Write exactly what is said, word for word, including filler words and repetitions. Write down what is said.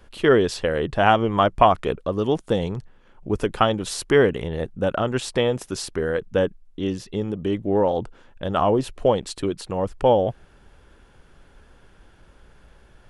curious, Harry, to have in my pocket a little thing with a kind of spirit in it that understands the spirit that is in the big world and always points to its North Pole.